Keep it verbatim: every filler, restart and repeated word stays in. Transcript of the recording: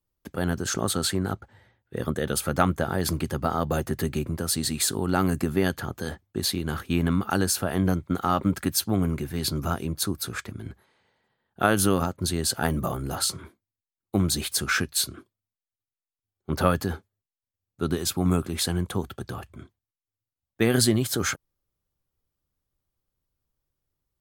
die Brenner des Schlosses hinab, während er das verdammte Eisengitter bearbeitete, gegen das sie sich so lange gewehrt hatte, bis sie nach jenem alles verändernden Abend gezwungen gewesen war, ihm zuzustimmen. Also hatten sie es einbauen lassen, um sich zu schützen. Und heute würde es womöglich seinen Tod bedeuten. Wäre sie nicht so sch